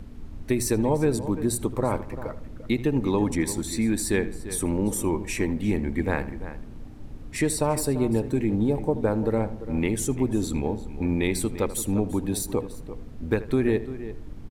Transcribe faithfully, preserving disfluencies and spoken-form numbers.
Tai senovės budistų praktika, itin glaudžiai susijusi su mūsų šiandieniu gyvenimu. Ši sąsaja neturi nieko bendra nei su budizmu, nei su tapsmu budistu, bet turi